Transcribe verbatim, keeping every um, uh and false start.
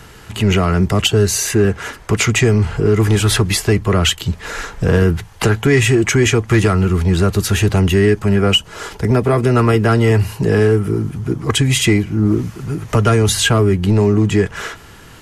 Takim żalem, patrzę z poczuciem również osobistej porażki. Traktuję się, czuję się odpowiedzialny również za to, co się tam dzieje, ponieważ tak naprawdę na Majdanie e, oczywiście padają strzały, giną ludzie,